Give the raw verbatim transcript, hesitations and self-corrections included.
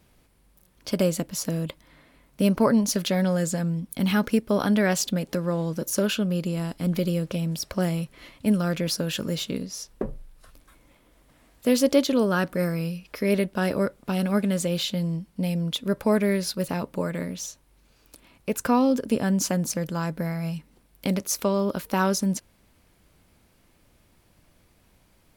Today's episode: the importance of journalism and how people underestimate the role that social media and video games play in larger social issues. There's a digital library created by or, by an organization named Reporters Without Borders. It's called the Uncensored Library, and it's full of thousands